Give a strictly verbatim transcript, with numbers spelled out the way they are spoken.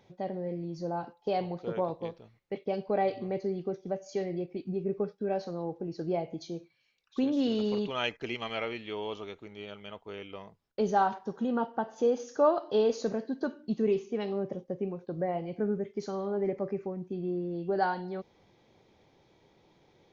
all'interno dell'isola, che è molto Ok, poco, capito. perché ancora i Mhm. metodi di coltivazione di, agri- di agricoltura sono quelli sovietici. Sì, sì, la fortuna Quindi è il clima meraviglioso, che quindi almeno quello. esatto, clima pazzesco e soprattutto i turisti vengono trattati molto bene, proprio perché sono una delle poche fonti di guadagno